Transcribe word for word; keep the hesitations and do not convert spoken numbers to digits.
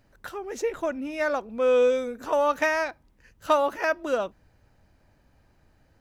เขาไม่ใช่คนเหี้ยหรอกมึงเขาแค่เขาแค่เบื่อ